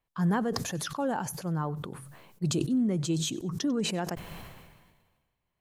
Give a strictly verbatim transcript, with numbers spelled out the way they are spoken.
a nawet przedszkole astronautów, gdzie inne dzieci uczyły się latać